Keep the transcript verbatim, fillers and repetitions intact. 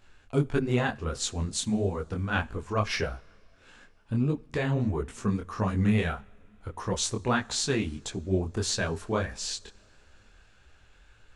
Open the atlas once more at the map of Russia, and look downward from the Crimea, across the Black Sea toward the southwest.